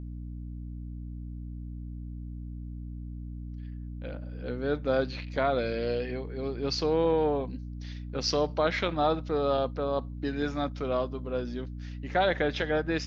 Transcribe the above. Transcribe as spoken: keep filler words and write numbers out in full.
É, é verdade, cara. É, eu, eu, eu sou eu sou apaixonado pela, pela beleza natural do Brasil. E, cara, eu quero te agradecer.